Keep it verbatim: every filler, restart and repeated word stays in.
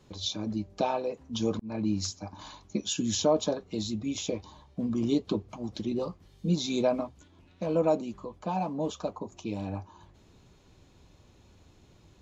di tale giornalista che sui social esibisce un biglietto putrido, mi girano e allora dico: cara mosca cocchiera,